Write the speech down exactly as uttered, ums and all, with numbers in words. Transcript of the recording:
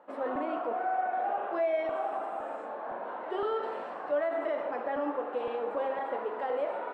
Al médico, pues todos horas se faltaron porque fueron las cervicales.